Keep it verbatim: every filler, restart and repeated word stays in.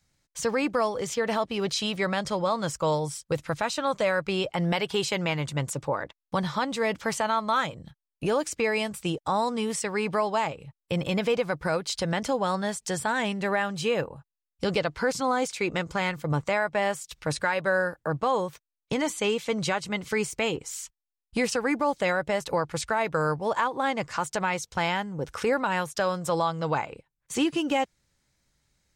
Cerebral is here to help you achieve your mental wellness goals with professional therapy and medication management support. one hundred percent online. You'll experience the all-new Cerebral Way, an innovative approach to mental wellness designed around you. You'll get a personalized treatment plan from a therapist, prescriber, or both in a safe and judgment-free space. Your Cerebral therapist or prescriber will outline a customized plan with clear milestones along the way, so you can get